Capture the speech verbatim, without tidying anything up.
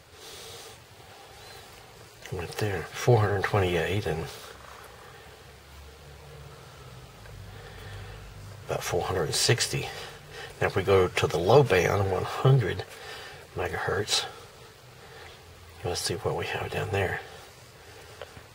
Right there, four hundred twenty-eight and about four hundred sixty. Now if we go to the low band, one hundred megahertz, let's see what we have down there.